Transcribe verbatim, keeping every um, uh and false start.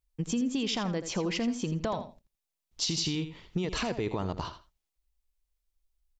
经济上的求生行动。七七，你也太悲观了吧。